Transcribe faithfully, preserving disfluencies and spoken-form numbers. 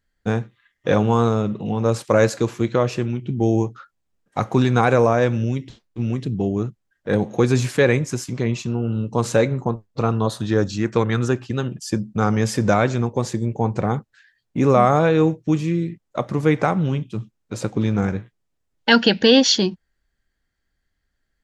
né? É uma, uma das praias que eu fui que eu achei muito boa. A culinária lá é muito, muito boa. É coisas diferentes assim que a gente não consegue encontrar no nosso dia a dia, pelo menos aqui na, mi- ci- na minha cidade eu não consigo encontrar. E lá eu pude aproveitar muito essa culinária. É o quê? Peixe?